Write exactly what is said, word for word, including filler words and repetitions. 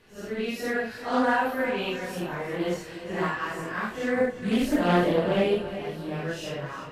As a producer, allow for a dangerous environment that as an actor, you survive in a way that you never should have.